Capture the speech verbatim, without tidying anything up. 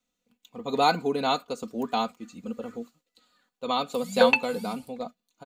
और भगवान भोलेनाथ का सपोर्ट आपके जीवन पर होगा, तमाम समस्याओं का निदान होगा,